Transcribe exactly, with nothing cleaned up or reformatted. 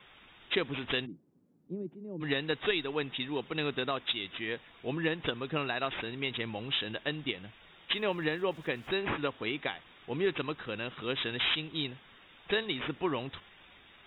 却不是真理。因为今天我们人的罪的问题，如果不能够得到解决，我们人怎么可能来到神面前蒙神的恩典呢？今天我们人若不肯真实的悔改，我们又怎么可能合神的心意呢？真理是不容